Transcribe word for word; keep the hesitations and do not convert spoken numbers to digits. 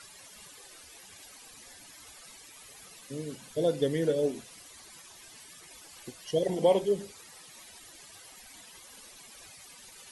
مم. بلد جميلة أوي. شرم برضو.